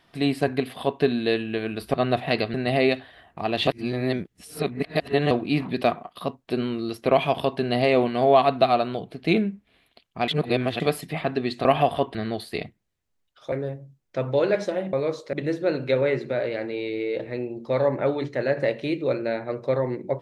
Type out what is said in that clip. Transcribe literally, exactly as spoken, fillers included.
ليه يسجل في خط ال- ال- اللي استغلنا في حاجة في النهاية، علشان لأن لنا توقيت بتاع خط الاستراحة وخط النهاية، وإن هو عدى على النقطتين، علشان مش بس في حد بيستراحة وخط من النص يعني. خلاص. طب بقول لك صحيح، خلاص، طب بالنسبة للجواز بقى يعني، هنكرم أول ثلاثة أكيد ولا هنكرم